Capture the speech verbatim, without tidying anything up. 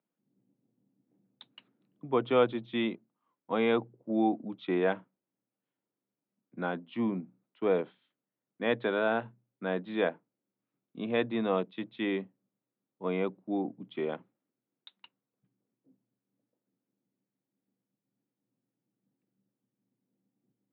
Ụbọchị ọchịchị onye kwuo uche ya na Juun twelfth na-echetara Naịjirịa ihe dị n'ọchịchị onye kwuo uche ya.